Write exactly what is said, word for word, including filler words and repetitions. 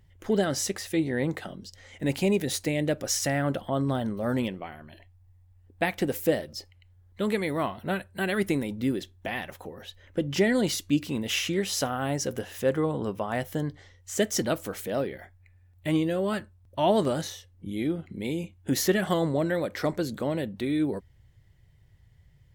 pull down six-figure incomes, and they can't even stand up a sound online learning environment. Back to the feds. Don't get me wrong, not, not everything they do is bad, of course, but generally speaking, the sheer size of the federal Leviathan sets it up for failure. And you know what? All of us, you, me, who sit at home wondering what Trump is going to do or